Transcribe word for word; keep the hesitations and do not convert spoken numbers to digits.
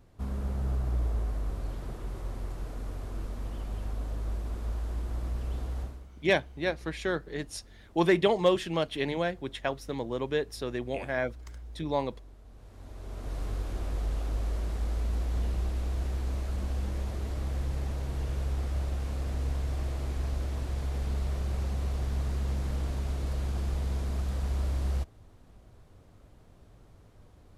Yeah, yeah, for sure. It's well, they don't motion much anyway, which helps them a little bit, so they won't yeah. have too long a.